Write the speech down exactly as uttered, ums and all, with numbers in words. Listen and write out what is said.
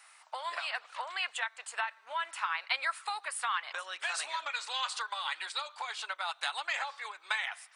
Only, yeah. ob- only objected to that one time, and you're focused on it. Billy this Cunningham. Woman has lost her mind. There's no question about that. Let me help you with math.